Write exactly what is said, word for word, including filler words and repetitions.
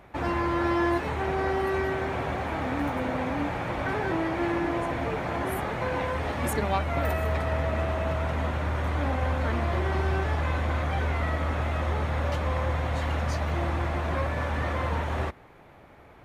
He's gonna walk there.